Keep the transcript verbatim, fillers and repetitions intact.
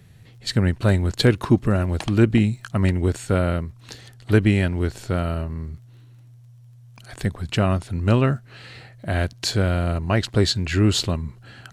He's going to be playing with Ted Cooper and with Libby. I mean, with um, Libby and with, um, I think, with Jonathan Miller at uh, Mike's Place in Jerusalem